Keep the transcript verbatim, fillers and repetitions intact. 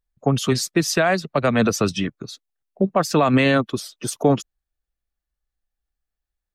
condições especiais do pagamento dessas dívidas, com parcelamentos, descontos